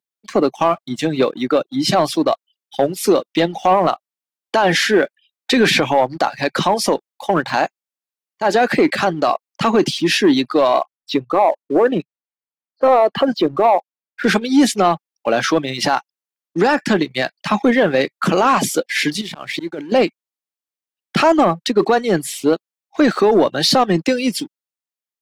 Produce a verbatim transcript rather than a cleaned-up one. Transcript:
特的框已经有一个一像素的红色边框了，但是这个时候我们打开 console 控制台，大家可以看到它会提示一个警告 warning。那它的警告是什么意思呢？我来说明一下。React 里面它会认为 class 实际上是一个类，它呢这个关键词会和我们上面定义组